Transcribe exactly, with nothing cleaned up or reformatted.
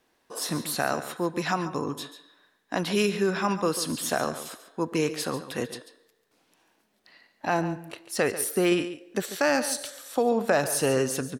himself will be humbled, and he who humbles himself will be exalted. Um, so it's the, the first four verses of the